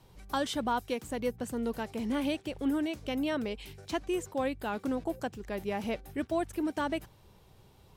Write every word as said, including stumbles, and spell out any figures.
अल शबाब के अक्सरियत पसंदों का कहना है कि उन्होंने केन्या में छत्तीस कोरी कारकुनों को कत्ल कर दिया है। रिपोर्ट्स के मुताबिक